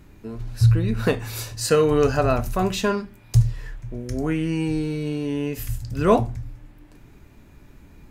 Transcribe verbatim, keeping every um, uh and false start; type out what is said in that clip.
Screw you. So we will have our function withdraw